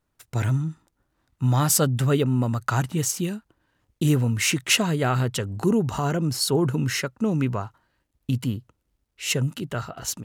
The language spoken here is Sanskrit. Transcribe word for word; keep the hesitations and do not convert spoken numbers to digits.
परं मासद्वयं मम कार्यस्य, एवं शिक्षायाः च गुरुभारं सोढुं शक्नोमि वा इति शङ्कितः अस्मि।